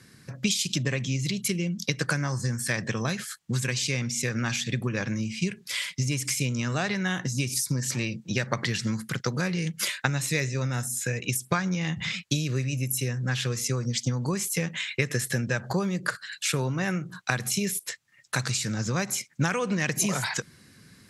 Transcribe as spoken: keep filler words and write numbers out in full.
Подписчики, дорогие зрители, это канал The Insider Life. Возвращаемся в наш регулярный эфир. Здесь Ксения Ларина, здесь в смысле я по-прежнему в Португалии, а на связи у нас Испания. И вы видите нашего сегодняшнего гостя. Это стендап-комик, шоумен, артист, как еще назвать? Народный артист